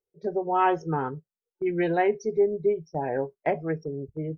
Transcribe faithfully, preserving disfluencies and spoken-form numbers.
To the wise man, he related in detail everything he had